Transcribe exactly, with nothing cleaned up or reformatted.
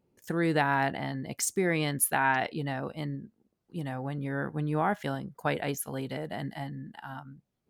through that and experience that, you know, in, you know, when you're, when you are feeling quite isolated and, and, um,